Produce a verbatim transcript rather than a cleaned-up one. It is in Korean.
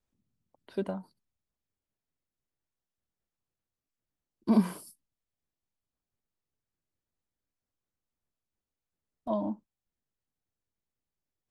둘 다. 어.